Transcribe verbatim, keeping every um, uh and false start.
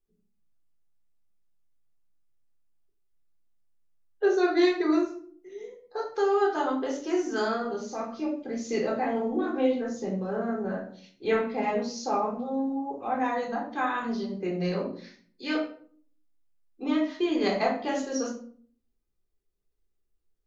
Eu sabia que você. Eu tô, eu tava pesquisando, só que eu preciso, eu quero uma vez na semana e eu quero só no horário da tarde, entendeu? E eu, minha filha, é porque as pessoas